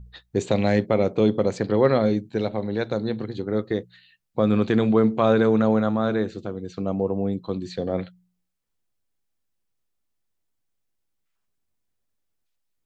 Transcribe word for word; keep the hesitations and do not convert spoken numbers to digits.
están ahí para todo y para siempre. Bueno, ahí de la familia también, porque yo creo que cuando uno tiene un buen padre o una buena madre, eso también es un amor muy incondicional.